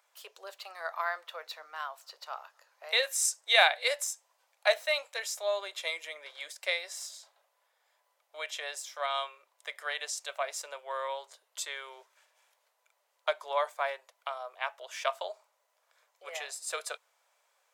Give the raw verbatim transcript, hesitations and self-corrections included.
keep lifting her arm towards her mouth to talk, right? It's, yeah, it's, I think they're slowly changing the use case, which is from the greatest device in the world to a glorified um, Apple Shuffle, which yeah. is, so it's a,